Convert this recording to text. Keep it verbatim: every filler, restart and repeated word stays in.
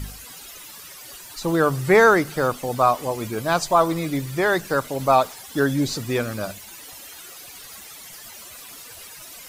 So we are very careful about what we do. And that's why we need to be very careful about your use of the internet.